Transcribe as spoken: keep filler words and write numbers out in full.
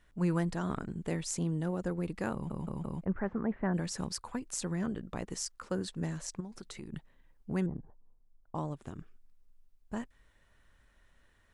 We went on. There seemed no other way to go, and presently found ourselves quite surrounded by this closed-massed multitude. Women. All of them. But